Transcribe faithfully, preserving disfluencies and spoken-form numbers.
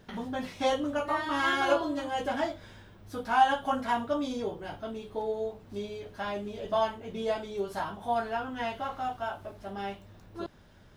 มึงเป็นเฮดมึงก็ต้องมาแล้วมึงยังไงจะให้สุดท้ายแล้วคนทำก็มีอยู่เนี่ยก็มีกูมีใครมีไอ้บอลไอ้เบียร์มีอยู่สามคนแล้วยังไงก็ก็ก็ทำไม